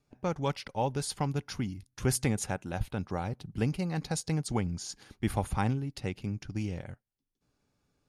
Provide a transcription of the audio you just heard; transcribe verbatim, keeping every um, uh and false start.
Catbird watched all this from the tree, twisting its head left and right, blinking and testing its wings, before finally taking to the air.